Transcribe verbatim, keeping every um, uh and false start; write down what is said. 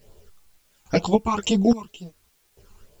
аквапарк и горки